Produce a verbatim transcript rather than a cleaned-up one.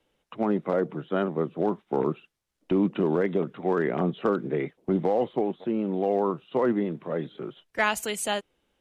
twenty-five percent of its workforce due to regulatory uncertainty. We've also seen lower soybean prices. Grassley says